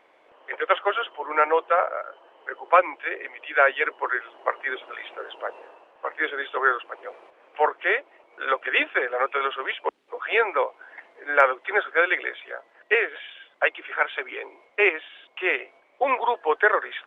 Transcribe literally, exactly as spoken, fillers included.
Entre otras cosas por una nota preocupante emitida ayer por el Partido Socialista de España, Partido Socialista Obrero Español. Porque lo que dice la nota de los obispos, cogiendo la doctrina social de la Iglesia, es, hay que fijarse bien, es que un grupo terrorista